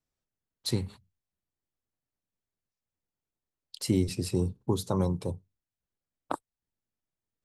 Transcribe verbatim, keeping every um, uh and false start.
Sí, sí, sí, sí, justamente.